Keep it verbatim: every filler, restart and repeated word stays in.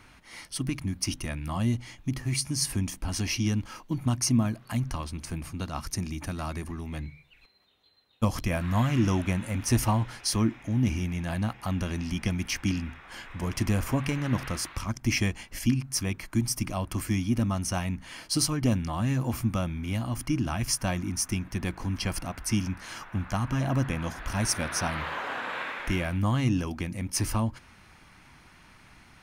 So begnügt sich der neue mit höchstens fünf Passagieren und maximal eintausendfünfhundertachtzehn Liter Ladevolumen. Doch der neue Logan M C V soll ohnehin in einer anderen Liga mitspielen. Wollte der Vorgänger noch das praktische Vielzweck-Günstig-Auto für jedermann sein, so soll der neue offenbar mehr auf die Lifestyle-Instinkte der Kundschaft abzielen und dabei aber dennoch preiswert sein. Der neue Logan M C V